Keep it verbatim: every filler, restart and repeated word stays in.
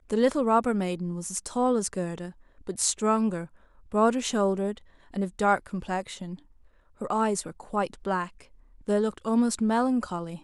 The little robber maiden was as tall as Gerda, but stronger, broader-shouldered, and of dark complexion. Her eyes were quite black. They looked almost melancholy.